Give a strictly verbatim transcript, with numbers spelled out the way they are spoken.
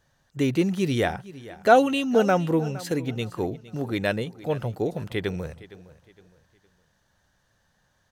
दैदेनगिरिया गावनि मोनामब्रुं सोरगिदिंखौ मुगैनानै गन्थंखौ हमथेदोंमोन।